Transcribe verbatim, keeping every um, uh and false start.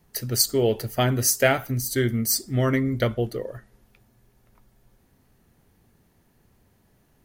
to the school to find the staff and students mourning Dumbledore.